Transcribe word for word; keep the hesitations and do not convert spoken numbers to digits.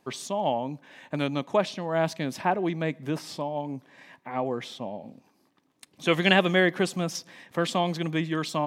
for song. And then the question we're asking is, how do we make this song our song? So if you're going to have a Merry Christmas, first song is going to be your song.